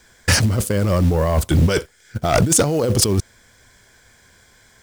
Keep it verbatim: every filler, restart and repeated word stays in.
have my fan on more often. But uh, this whole episode is